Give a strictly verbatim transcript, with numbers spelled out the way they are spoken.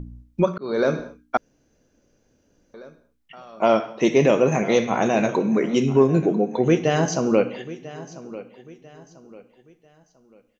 mắc cười lắm. Ờ, thì cái đợt đó thằng em Hải là nó cũng bị dính vướng cái vụ một Covid đó, xong rồi